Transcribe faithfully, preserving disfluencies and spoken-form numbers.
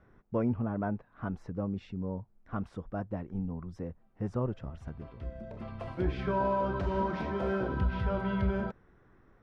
با این هنرمند هم صدا میشیم و هم صحبت در این نوروز هزار و چهارصد و دو. به شاد باشه شمیم